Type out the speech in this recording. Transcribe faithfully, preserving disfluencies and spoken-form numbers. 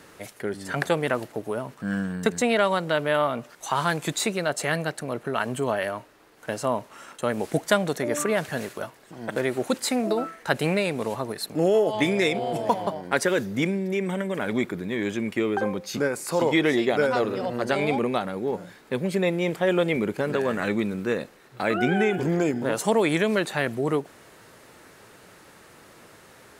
그 장점이라고 보고요. 음. 특징이라고 한다면 과한 규칙이나 제한 같은 걸 별로 안 좋아해요. 그래서 저희 뭐 복장도 되게 프리한 편이고요. 음. 그리고 호칭도 다 닉네임으로 하고 있습니다. 오, 닉네임? 오. 아 제가 님님 하는 건 알고 있거든요. 요즘 기업에서 뭐 지, 네, 직위를 얘기 안 네, 한다고 그러더라고요. 과장님 그런 거 안 하고 네. 홍신혜님, 타일러님 이렇게 한다고 네. 알고 있는데 아예 닉네임. 닉네임. 네, 서로 이름을 잘 모르고